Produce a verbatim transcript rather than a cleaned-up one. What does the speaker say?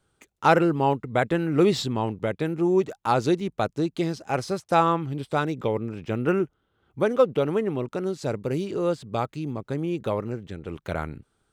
ارل mount beaten Louis mount beaten روٗدۍ آزٲدی پتہٕ کینٛہَس عرصَس تام ہندوستانٕکۍ گورنر جنرل، وۄں گوٚو، دۄنوٕنی مُلکن ہٕنٛز سربرٲہی ٲس باقٕے مقٲمی گورنر جنرل کران۔